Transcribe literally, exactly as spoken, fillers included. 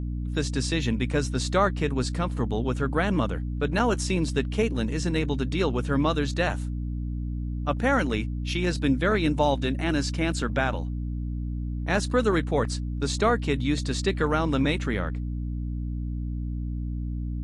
this decision because the star kid was comfortable with her grandmother, but now it seems that Caitlyn isn't able to deal with her mother's death. Apparently, she has been very involved in Anna's cancer battle. As per the reports, the star kid used to stick around the matriarch,